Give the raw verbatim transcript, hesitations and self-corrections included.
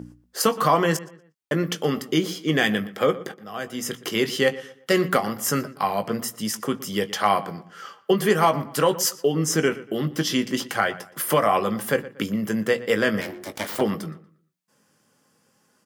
So kam es, Bernd und ich in einem Pub nahe dieser Kirche den ganzen Abend diskutiert haben. Und wir haben trotz unserer Unterschiedlichkeit vor allem verbindende Elemente gefunden.